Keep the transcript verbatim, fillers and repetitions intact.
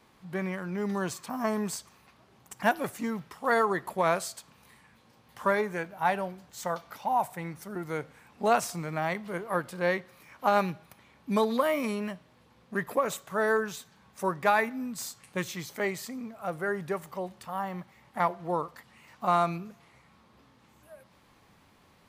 been here numerous times. I have a few prayer requests. Pray that I don't start coughing through the lesson tonight, but or today. Um, Melaine requests prayers for guidance that she's facing a very difficult time at work. Um,